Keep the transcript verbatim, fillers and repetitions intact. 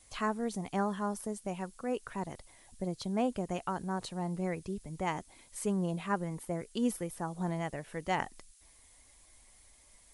taverns and alehouses, they have great credit, but in Jamaica they ought not to run very deep in debt, seeing the inhabitants there easily sell one another for debt.